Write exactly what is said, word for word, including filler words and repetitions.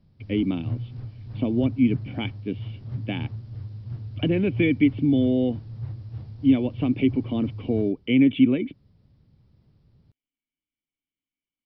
emails. So I want you to practice that. And then the third bit's more, you know, what some people kind of call energy leaks.